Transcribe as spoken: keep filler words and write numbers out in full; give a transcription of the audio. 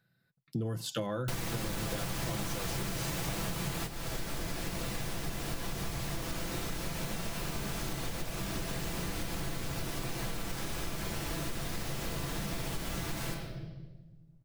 North Star. I don't know who that process is.